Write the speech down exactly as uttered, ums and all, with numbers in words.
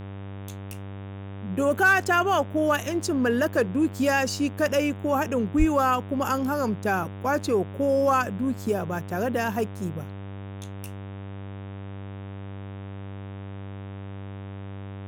Doka ta ba kowa 'yancin mallakar dukiya shi kaɗai ko haɗin gwiwa, kuma an haramta ƙwacewa kowa dukiya ba tare da haƙƙi ba.